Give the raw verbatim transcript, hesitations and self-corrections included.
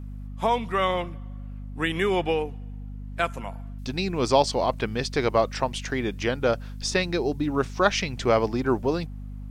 homegrown, renewable ethanol. Dineen was also optimistic about Trump's trade agenda, saying it will be refreshing to have a leader willing